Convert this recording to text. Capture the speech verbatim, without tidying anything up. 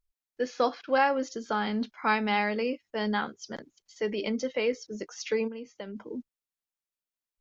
The software was designed primarily for announcements, so the interface was extremely simple.